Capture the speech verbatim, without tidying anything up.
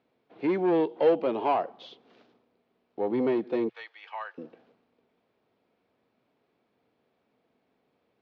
He will open hearts where we may think they be hardened.